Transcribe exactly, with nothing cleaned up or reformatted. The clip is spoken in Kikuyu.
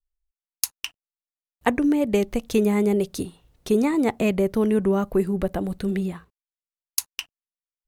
Andũ mendete Kĩnyanya nĩkĩ? Kĩnyanya endetwo nĩ ũndũ wa kwĩhumba ta mũtumia.